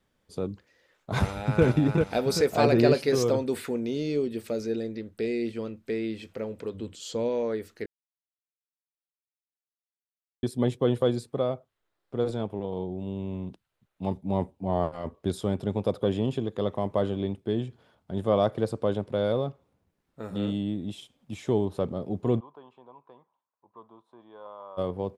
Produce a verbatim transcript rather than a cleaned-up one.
sabe? Ah, aí você Aí fala daí aquela questão estoura. do funil, de fazer landing page, one page para um produto só e fica- Isso, mas tipo, a gente faz isso para, por exemplo, um, uma, uma, uma pessoa entra em contato com a gente, ela ela quer uma página de landing page, a gente vai lá, cria essa página para ela Aham. e, e show, sabe? O produto a gente ainda não tem. O produto seria voltado